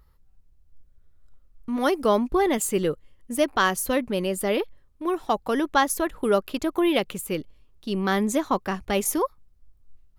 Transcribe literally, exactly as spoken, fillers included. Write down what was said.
মই গম পোৱা নাছিলো যে পাছৱৰ্ড মেনেজাৰে মোৰ সকলো পাছৱৰ্ড সুৰক্ষিত কৰি ৰাখিছিল। কিমান যে সকাহ পাইছোঁ।